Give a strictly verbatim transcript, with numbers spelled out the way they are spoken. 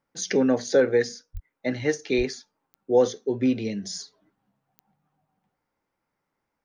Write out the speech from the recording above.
The cornerstone of service, in his case, was obedience.